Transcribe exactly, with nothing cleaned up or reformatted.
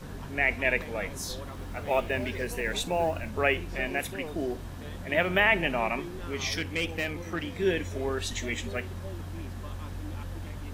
magnetic lights. I bought them because they are small and bright, and that's pretty cool. And they have a magnet on them, which should make them pretty good for situations like